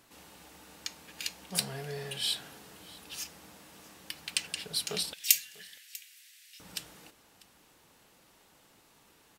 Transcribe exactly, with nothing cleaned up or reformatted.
Oh, maybe it's just supposed to.